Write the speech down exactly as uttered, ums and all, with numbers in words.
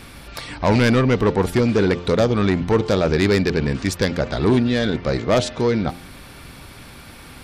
A una enorme proporción del electorado no le importa la deriva independentista en Cataluña, en el País Vasco, en...